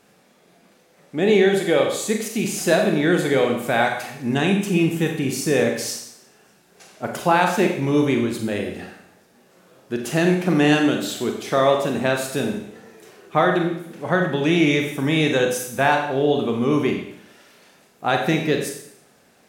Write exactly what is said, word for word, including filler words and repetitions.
Many years ago, sixty-seven years ago in fact, nineteen fifty-six, a classic movie was made. The Ten Commandments with Charlton Heston. Hard to, hard to believe for me that it's that old of a movie. I think it's